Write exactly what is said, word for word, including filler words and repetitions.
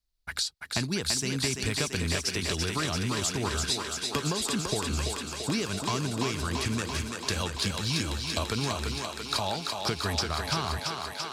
And we have same-day pickup and next-day delivery on most orders. But most importantly, we have an unwavering commitment to help keep you up and running. Call click grainger dot com.